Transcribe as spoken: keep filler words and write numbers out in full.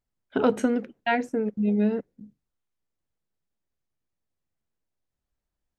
Atanıp gidersin diye mi?